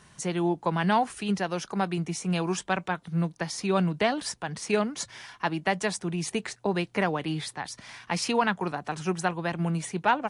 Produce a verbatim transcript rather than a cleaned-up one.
zero coma nou fins a dos coma vint-i-cinc euros per pernoctació en hotels, pensions, habitatges turístics o bé creueristes. Així ho han acordat els grups del govern municipal